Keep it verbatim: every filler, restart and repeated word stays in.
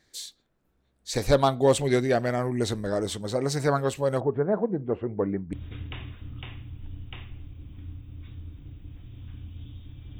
σε θέμα κόσμου, διότι για μένα ούλες σε μεγάλες ομάδες, αλλά σε θέμα κόσμου δεν έχουν, δεν έχουν την τόσο πολύ.